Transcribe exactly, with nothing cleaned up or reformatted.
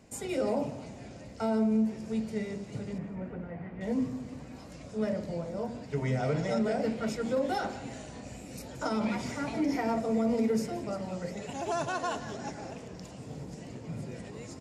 Seal, um, we could put in some liquid nitrogen, let it boil. Do we have anything and let the pressure build up. Um, I happen to have a one liter soap bottle over here.